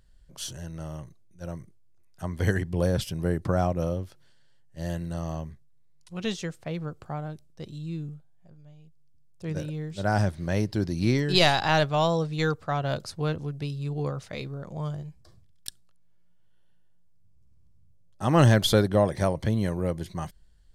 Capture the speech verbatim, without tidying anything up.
and uh, that I'm I'm very blessed and very proud of. And um, what is your favorite product that you have made through that, the years? That I have made through the years? Yeah, out of all of your products, what would be your favorite one? I'm going to have to say the garlic jalapeno rub is my